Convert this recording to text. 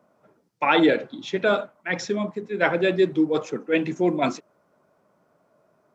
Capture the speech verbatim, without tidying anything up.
পাই আর কি, সেটা ম্যাক্সিমাম ক্ষেত্রে দেখা যায় যে দু বছর টোয়েন্টি ফোর মান্থস